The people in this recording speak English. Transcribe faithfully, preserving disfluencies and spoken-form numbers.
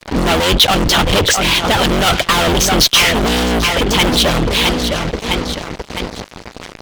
knowledge on topics that unlock our listeners' true potential.